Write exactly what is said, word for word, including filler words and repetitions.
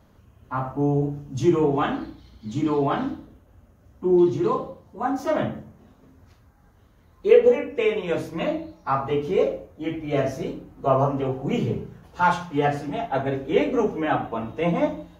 आपको zero one zero one two zero one seven. Every ten years में आप देखिए ये पीआरसी गवर्न जो हुई है, फर्स्ट पीआरसी में अगर ए ग्रुप में आप बनते हैं